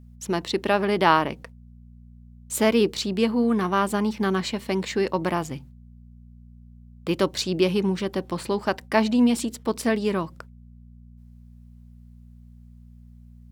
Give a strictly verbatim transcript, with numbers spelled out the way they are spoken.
jsme připravili dárek. Sérii příběhů navázaných na naše Feng Shui obrazy. Tyto příběhy můžete poslouchat každý měsíc po celý rok.